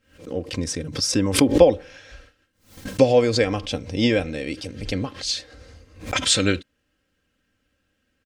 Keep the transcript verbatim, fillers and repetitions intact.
Och ni ser den på Simon Fotboll. Vad har vi att säga om matchen? Det är ju en, vilken, vilken match. Absolut.